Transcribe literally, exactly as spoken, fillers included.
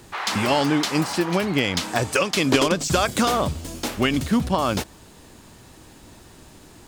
The all-new Instant Win game at Dunkin Donuts dot com. Win coupons.